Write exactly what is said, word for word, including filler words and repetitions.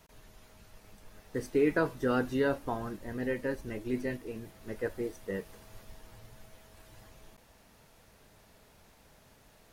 The state of Georgia found Emeritus negligent in McAfee's death.